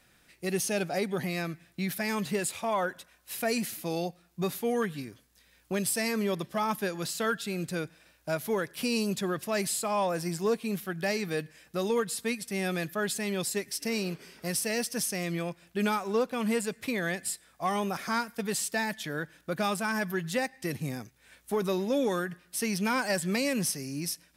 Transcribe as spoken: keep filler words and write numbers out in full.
It is said of Abraham, you found his heart faithful before you. When Samuel the prophet was searching to, uh, for a king to replace Saul, as he's looking for David, the Lord speaks to him in First Samuel sixteen and says to Samuel, do not look on his appearance or on the height of his stature, because I have rejected him. For the Lord sees not as man sees,